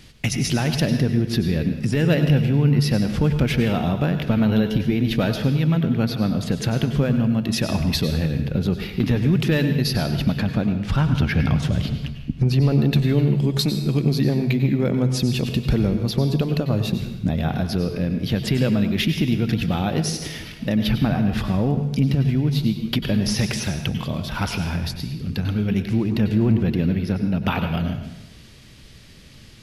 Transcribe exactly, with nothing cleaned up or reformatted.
Es ist leichter, interviewt zu werden. Selber interviewen ist ja eine furchtbar schwere Arbeit, weil man relativ wenig weiß von jemand und was man aus der Zeitung vorher entnommen hat, ist ja auch nicht so erhellend. Also interviewt werden ist herrlich, man kann vor allem Fragen so schön ausweichen. Wenn Sie jemanden interviewen, rücken, rücken Sie Ihrem Gegenüber immer ziemlich auf die Pelle. Was wollen Sie damit erreichen? Naja, also ähm, ich erzähle immer eine Geschichte, die wirklich wahr ist. Ähm, ich habe mal eine Frau interviewt, die gibt eine Sexzeitung raus, Hustler heißt sie. Und dann haben wir überlegt, wo interviewen wir die? Und dann habe ich gesagt, in der Badewanne.